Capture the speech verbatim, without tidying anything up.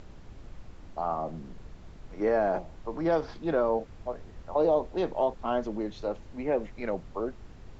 Um, yeah, but we have, you know, all, all, we have all kinds of weird stuff. We have, you know, bird